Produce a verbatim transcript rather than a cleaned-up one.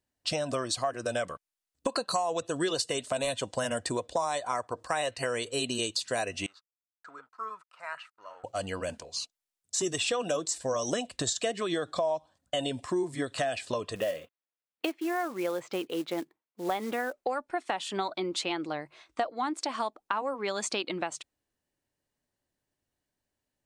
Chandler is harder than ever. Book a call with the Real Estate Financial Planner to apply our proprietary eighty-eight strategies to improve cash flow on your rentals. See the show notes for a link to schedule your call and improve your cash flow today. If you're a real estate agent, lender, or professional in Chandler that wants to help our real estate investors